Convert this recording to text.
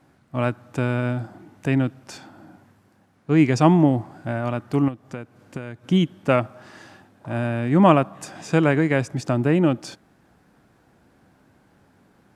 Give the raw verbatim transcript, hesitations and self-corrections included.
oled teinud õige sammu, oled tulnud, et kiita Jumalat selle kõige eest, mis ta on teinud.